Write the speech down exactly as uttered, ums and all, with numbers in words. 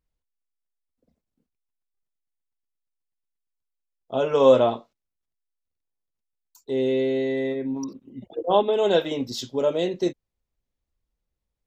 Allora, ehm, il fenomeno ne ha vinti sicuramente